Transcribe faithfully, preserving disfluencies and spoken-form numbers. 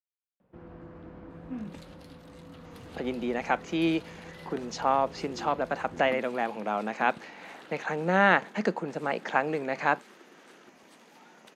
ยินดีนะครับที่คุณชอบชื่นชอบและประทับใจในโรงแรมของเรานะครับในครั้งหน้าถ้าเกิดคุณจะมาอีกครั้งหนึ่งนะครับ